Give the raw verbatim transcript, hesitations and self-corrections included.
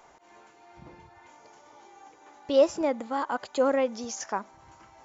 песня два актера диско